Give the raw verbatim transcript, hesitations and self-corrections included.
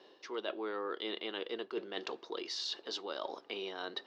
sure that we're in, in, a, in a good mental place as well. And